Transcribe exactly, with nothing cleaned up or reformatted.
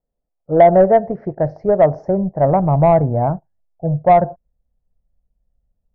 La no identificació del centre a la memòria comporta